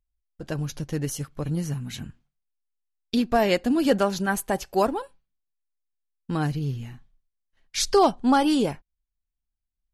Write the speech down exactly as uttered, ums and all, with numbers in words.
Потому что ты до сих пор не замужем. И поэтому я должна стать кормом? Мария. Что, Мария?